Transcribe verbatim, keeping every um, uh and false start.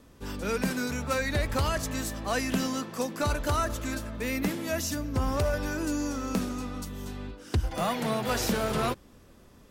Ölünür böyle kaç güz, ayrılık kokar kaç gül. Benim yaşımda ölür ama başaram.